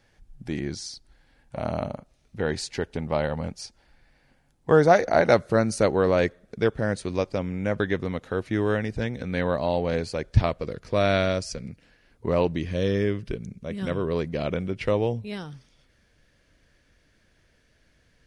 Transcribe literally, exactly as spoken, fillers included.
these uh, very strict environments. Whereas I, I'd have friends that were like, their parents would let them never give them a curfew or anything, and they were always like top of their class and well behaved and like yeah. never really got into trouble. Yeah.